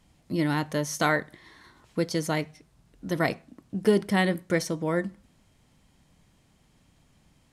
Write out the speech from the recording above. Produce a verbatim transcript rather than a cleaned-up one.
you know, at the start, which is like the right, good kind of bristle board.